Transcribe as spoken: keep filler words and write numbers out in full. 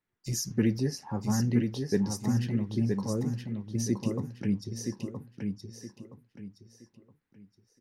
These bridges have earned it the distinction of being called the City of Bridges.